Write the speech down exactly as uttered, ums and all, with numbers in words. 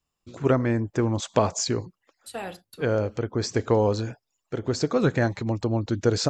sicuramente uno spazio certo. eh, per queste cose, per queste cose che è anche molto molto interessante.